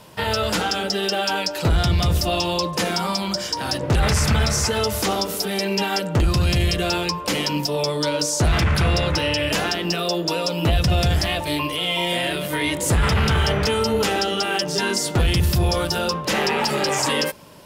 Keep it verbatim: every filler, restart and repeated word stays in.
How high did I climb? I fall down. I dust myself off and I do it again for a cycle that I know will never have an end. Every time I do well, I just wait for the bad. 'Cause if